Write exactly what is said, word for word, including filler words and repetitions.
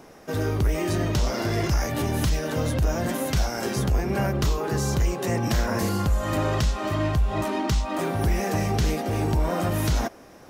The reason why I can feel those butterflies when I go to sleep at night. You really make me wanna fly.